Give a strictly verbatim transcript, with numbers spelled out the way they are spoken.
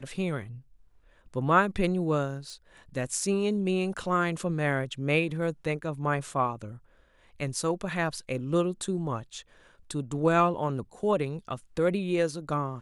of hearing. But my opinion was that seeing me inclined for marriage made her think of my father, and so perhaps a little too much, to dwell on the courting of thirty years agone.